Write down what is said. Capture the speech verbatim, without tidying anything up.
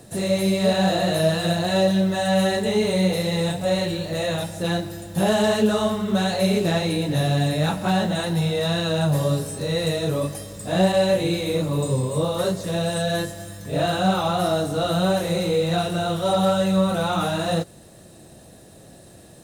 المنيح الإحسان هلم إلينا يا حنان يا هسئر أريه شاس يا عذاري الغاير